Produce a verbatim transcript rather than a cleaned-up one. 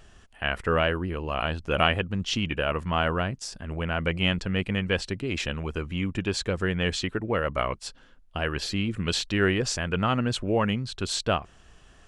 After I realized that I had been cheated out of my rights, and when I began to make an investigation with a view to discovering their secret whereabouts, I received mysterious and anonymous warnings to stop.